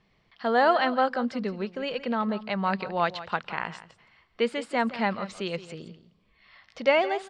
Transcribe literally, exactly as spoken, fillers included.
Hello and welcome to the Weekly Economic and Market Watch podcast. This is Sam Kem of C F C. Today, let's